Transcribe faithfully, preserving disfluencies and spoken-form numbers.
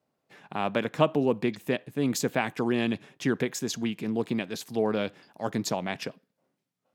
Uh, but a couple of big th- things to factor in to your picks this week in looking at this Florida-Arkansas matchup.